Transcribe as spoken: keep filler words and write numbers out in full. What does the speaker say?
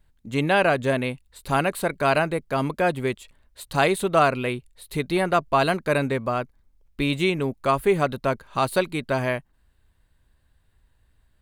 ਜਿਨ੍ਹਾਂ ਰਾਜਾਂ ਨੇ ਸਥਾਨਕ ਸਰਕਾਰਾਂ ਦੇ ਕੰਮਕਾਜ ਵਿੱਚ ਸਥਾਈ ਸੁਧਾਰ ਲਈ ਸਥਿਤੀਆਂ ਦਾ ਪਾਲਣ ਕਰਨ ਦੇ ਬਾਅਦ ਪੀਜੀ ਨੂੰ ਕਾਫ਼ੀ ਹੱਦ ਤੱਕ ਹਾਸਲ ਕੀਤਾ ਹੈ।